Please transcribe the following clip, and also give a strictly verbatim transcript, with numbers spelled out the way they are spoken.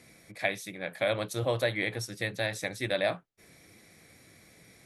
开心的，可能我们之后再约一个时间再详细的聊。